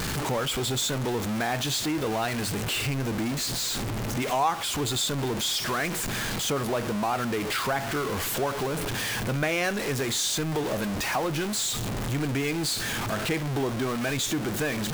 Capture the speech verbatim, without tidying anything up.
of course, was a symbol of majesty. The lion is the king of the beasts. The ox was a symbol of strength, sort of like the modern-day tractor or forklift. The man is a symbol of intelligence. Human beings are capable of doing many stupid things,